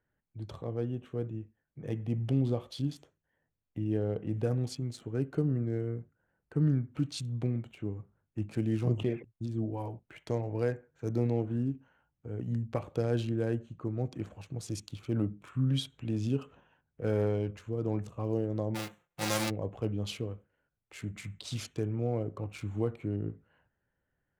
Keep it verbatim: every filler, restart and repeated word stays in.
de travailler, tu vois, des avec des bons artistes et heu et d'annoncer une soirée comme une, heu, comme une petite bombe, tu vois? Et que les gens OK. disent: «Waouh, putain, en vrai, ça donne envie», heu, ils partagent, ils like, ils commentent et franchement, c'est ce qui fait le plus plaisir, heu, tu vois, dans le travail en amont en amont. Après, bien sûr, tu tu kiffes tellement, heu, quand tu vois que